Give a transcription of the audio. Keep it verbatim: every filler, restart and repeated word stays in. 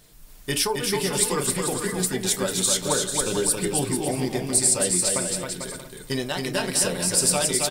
It shortly it became a sport of people previously described as squares, that is, people who only did what society expected. In an academic setting, society